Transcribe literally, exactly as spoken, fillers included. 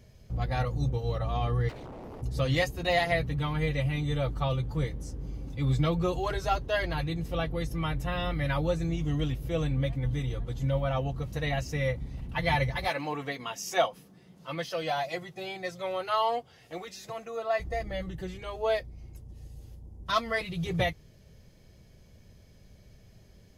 I got an Uber order already. So yesterday I had to go ahead and hang it up, call it quits. It was no good orders out there, and I didn't feel like wasting my time, and I wasn't even really feeling making the video. But you know what? I woke up today, I said, I gotta, I gotta motivate myself. I'm gonna show y'all everything that's going on, and we're just gonna do it like that, man, because you know what? I'm ready to get back